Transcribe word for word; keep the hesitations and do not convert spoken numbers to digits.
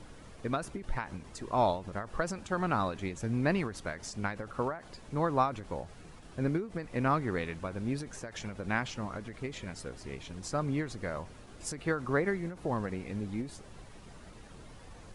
It must be patent to all that our present terminology is in many respects neither correct nor logical, and the movement inaugurated by the music section of the National Education Association some years ago to secure greater uniformity in the use